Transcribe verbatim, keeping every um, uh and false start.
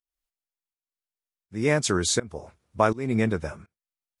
The answer is simple: by leaning into them.